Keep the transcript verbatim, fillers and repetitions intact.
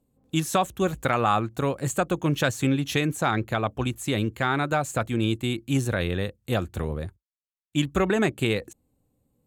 Il software, tra l'altro, è stato concesso in licenza anche alla polizia in Canada, Stati Uniti, Israele e altrove. Il problema è che,